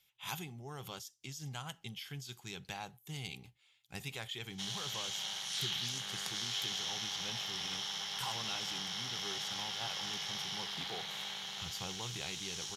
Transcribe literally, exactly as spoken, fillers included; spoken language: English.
having more of us is not intrinsically a bad thing. And I think actually having more of us could lead to solutions and all these eventually, you know, colonizing the universe and all that only comes with more people. Uh, so I love the idea that we're